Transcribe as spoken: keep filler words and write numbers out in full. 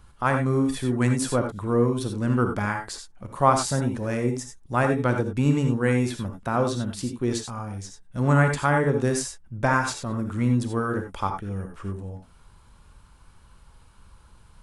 I move through windswept groves of limber backs, across sunny glades, lighted by the beaming rays from a thousand obsequious eyes, and when I tired of this, basked on the green's word of popular approval.